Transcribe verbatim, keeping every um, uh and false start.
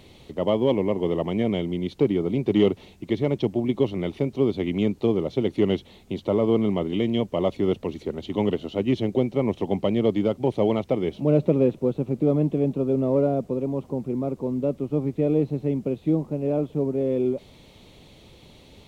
Acabado a lo largo de la mañana el Ministerio del Interior y que se han hecho públicos en el Centro de Seguimiento de las Elecciones instalado en el madrileño Palacio de Exposiciones y Congresos. Allí se encuentra nuestro compañero Didac Boza. Buenas tardes. Buenas tardes. Pues efectivamente dentro de una hora podremos confirmar con datos oficiales esa impresión general sobre el